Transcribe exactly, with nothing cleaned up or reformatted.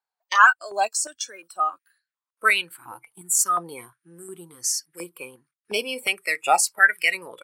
At Alexa Trade Talk. Brain fog, insomnia, moodiness, weight gain. Maybe you think they're just part of getting older.